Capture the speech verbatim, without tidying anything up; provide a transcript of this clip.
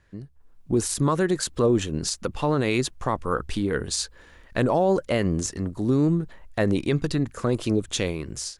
With smothered explosions, the Polonaise proper appears, and all ends in gloom and the impotent clanking of chains.